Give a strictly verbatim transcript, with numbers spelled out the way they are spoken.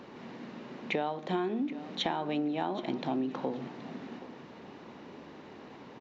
Joel Tan, Chia Wing Yao, and Tommy Koh.